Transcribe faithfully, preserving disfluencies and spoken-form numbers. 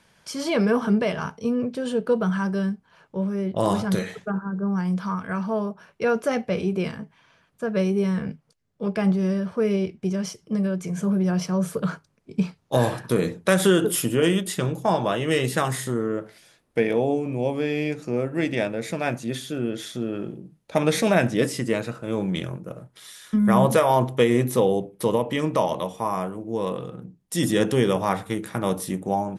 其实也没有很北啦，因就是哥本哈根，我会我哦，想去对，哥本哈根玩一趟，然后要再北一点，再北一点，我感觉会比较那个景色会比较萧瑟。哦，对，但是取决于情况吧，因为像是北欧、挪威和瑞典的圣诞集市是他们的圣诞节期间是很有名的，然后嗯，再往北走，走到冰岛的话，如果季节对的话，是可以看到极光的。